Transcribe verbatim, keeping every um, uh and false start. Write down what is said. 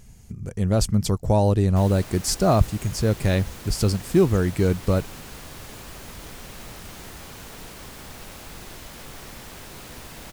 the investments are quality and all that good stuff, you can say, okay, this doesn't feel very good, but